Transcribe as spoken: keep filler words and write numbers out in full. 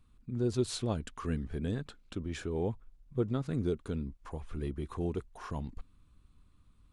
There's a slight crimp in it, to be sure, but nothing that can properly be called a crump.